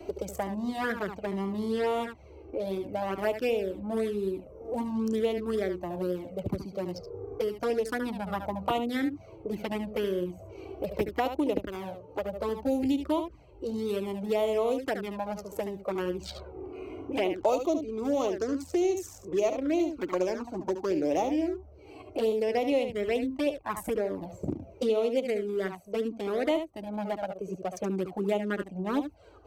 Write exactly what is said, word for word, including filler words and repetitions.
artesanía, gastronomía, eh, la verdad que muy un nivel muy alto de, de expositores. Eh, todos los años nos acompañan diferentes espectáculos para, para todo público y en el día de hoy también vamos a seguir con la grilla. Bien, hoy continúa entonces, viernes, recordamos un poco el horario. El horario es de veinte a cero horas. Y hoy desde las veinte horas tenemos la participación de Julián Martínez,